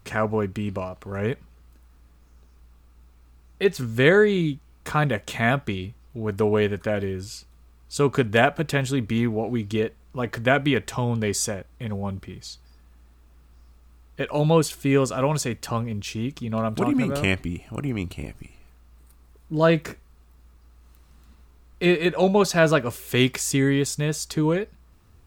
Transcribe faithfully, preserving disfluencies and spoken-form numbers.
Cowboy Bebop, right? It's very kind of campy with the way that that is. So could that potentially be what we get? Like, could that be a tone they set in One Piece? It almost feels, I don't want to say tongue-in-cheek, you know what I'm what talking about? What do you mean about? campy? What do you mean campy? Like, it, it almost has like a fake seriousness to it.